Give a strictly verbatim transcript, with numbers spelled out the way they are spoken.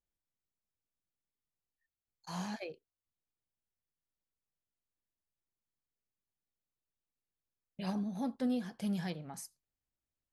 はい。いや、もう本当に手に入ります。